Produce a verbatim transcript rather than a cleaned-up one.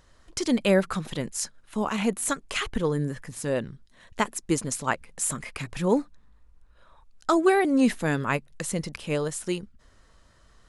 I did an air of confidence, for I had sunk capital in the concern. That's business-like, sunk capital. Oh, we're a new firm, I assented carelessly.